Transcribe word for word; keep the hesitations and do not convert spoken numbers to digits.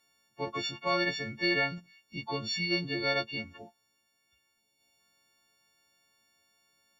porque sus padres se enteran y consiguen llegar a tiempo.